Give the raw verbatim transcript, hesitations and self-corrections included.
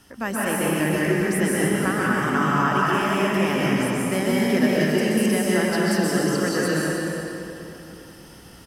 By saving thirty-three percent of crime on body cam cameras, then get a fifteen-step purchase.